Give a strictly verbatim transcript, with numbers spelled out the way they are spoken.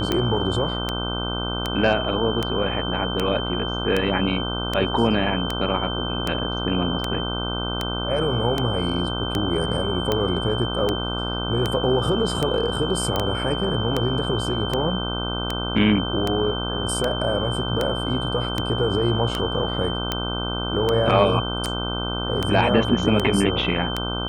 جزئين برضو صح؟ لا هو جزء واحد لحد دلوقتي بس، يعني أيقونة يعني الصراحة في السينما المصرية. قالوا ان هم هيظبطوه، يعني قالوا الفترة اللي فاتت او مش الف- هو خلص خل- خلص على حاجة ان هم الاتنين دخلوا السجن طبعا، امم والسقا ماسك بقى في ايده تحت كده زي مشرط او حاجة، اللي هو يعني ايه اه عايزين الأحداث يعرف لسه ما الدنيا لسه كملتش يعني.